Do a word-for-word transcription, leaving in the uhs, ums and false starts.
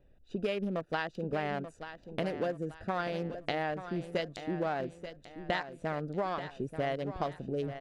She gave him a flashing glance, and it was as kind as he said she was. "That sounds wrong," she said impulsively.